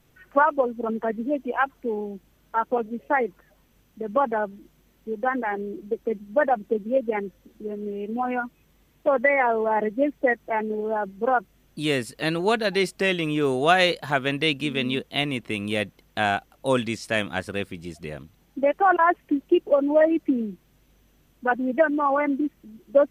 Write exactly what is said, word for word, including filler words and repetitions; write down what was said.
trouble from Kadigeti up to Akoji side, the border of Uganda and the, the border of Kadigeti and Moyo. So they are registered and were brought. Yes, and what are they telling you? Why haven't they given you anything yet uh, all this time as refugees there? They told us to keep on waiting, but we don't know when this, those